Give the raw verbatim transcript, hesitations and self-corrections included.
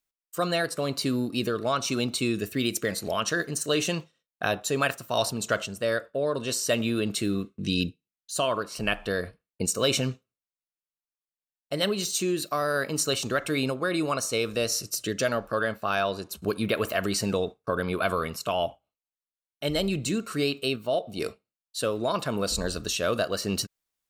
From there, it's going to either launch you into the three D Experience Launcher installation, uh, so you might have to follow some instructions there, or it'll just send you into the SOLIDWORKS connector installation. And then we just choose our installation directory. You know, where do you want to save this? It's your general program files. It's what you get with every single program you ever install. And then you do create a Vault view. So longtime listeners of the show that listen to